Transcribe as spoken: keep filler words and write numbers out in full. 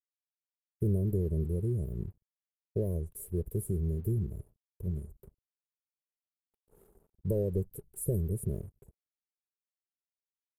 innan dörren blev igen och allt sveptes in i dimma på nytt. Badet stängde snart.